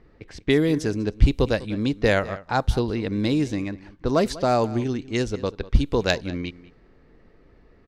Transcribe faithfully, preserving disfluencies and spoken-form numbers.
experiences, and the people that you meet there are absolutely amazing. And the lifestyle really is about the people that you meet.